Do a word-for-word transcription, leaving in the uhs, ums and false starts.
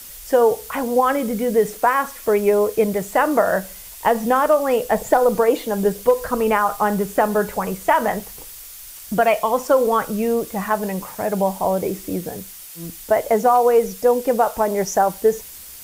So I wanted to do this fast for you in December as not only a celebration of this book coming out on December twenty-seventh, but I also want you to have an incredible holiday season. But as always, don't give up on yourself. This